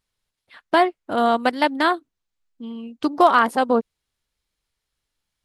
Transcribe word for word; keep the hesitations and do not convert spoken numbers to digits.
पर अ, मतलब ना, हम्म, तुमको आशा बहुत